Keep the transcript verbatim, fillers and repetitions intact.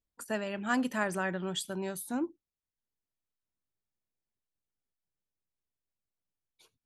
Severim. Hangi tarzlardan hoşlanıyorsun?